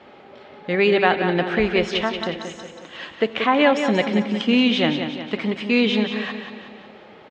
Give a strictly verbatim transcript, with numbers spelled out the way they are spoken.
We read about them in the previous chapters. The chaos and the confusion, the confusion